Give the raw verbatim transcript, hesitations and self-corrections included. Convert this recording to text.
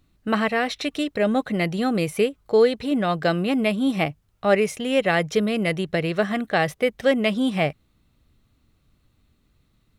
महाराष्ट्र की प्रमुख नदियों में से कोई भी नौगम्य नहीं है और इसलिए राज्य में नदी परिवहन का अस्तित्व नहीं है।